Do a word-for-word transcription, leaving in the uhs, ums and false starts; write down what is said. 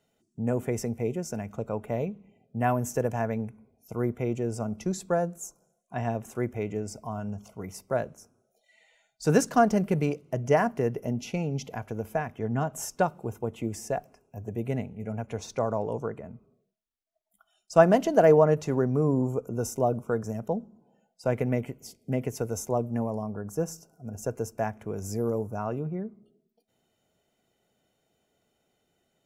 no facing pages, and I click OK. Now instead of having three pages on two spreads, I have three pages on three spreads. So this content can be adapted and changed after the fact. You're not stuck with what you set at the beginning. You don't have to start all over again. So I mentioned that I wanted to remove the slug, for example, so I can make it, make it so the slug no longer exists. I'm going to set this back to a zero value here.